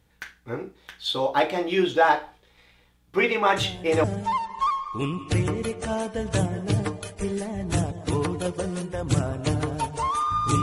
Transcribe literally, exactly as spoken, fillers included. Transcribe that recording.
Hmm? So I can use that pretty much in a...